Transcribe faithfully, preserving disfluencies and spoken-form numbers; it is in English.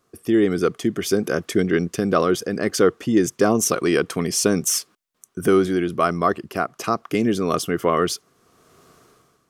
Ethereum is up two percent at two hundred ten dollars, and X R P is down slightly at twenty cents. Those leaders by market cap, top gainers in the last twenty-four hours.